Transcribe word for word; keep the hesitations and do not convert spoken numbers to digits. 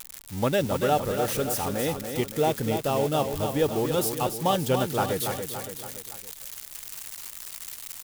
મને નબળા પ્રદર્શન સામે કેટલાક નેતાઓના ભવ્ય બોનસ અપમાનજનક લાગે છે.